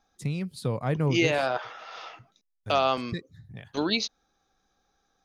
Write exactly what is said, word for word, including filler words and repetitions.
team, so I know. Yeah. This. Um, yeah. Breece